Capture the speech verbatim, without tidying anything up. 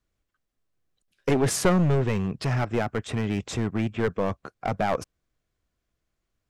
It was so moving to have the opportunity to read your book about